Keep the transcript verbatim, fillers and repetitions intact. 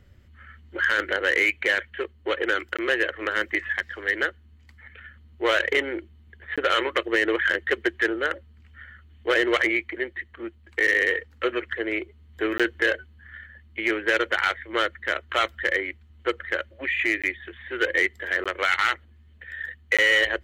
maxaan dhahdaa ay gaarto waa inaan annaga run ahaantiis xakamayna waa in sida aan u dhaqmayno waxaan ka bedelnaa waa in wacyigelinta guud ee cudurkani dawladda iyo wasaaradda caafimaadka qaabka ay dadka ugu sheegayso sida ay tahay la raacaa ee